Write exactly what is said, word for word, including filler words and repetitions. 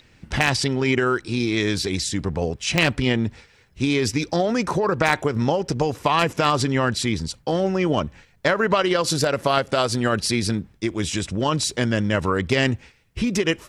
passing leader. He is a Super Bowl champion. He is the only quarterback with multiple five thousand yard seasons. Only one. Everybody else has had a five thousand yard season. It was just once and then never again. He did it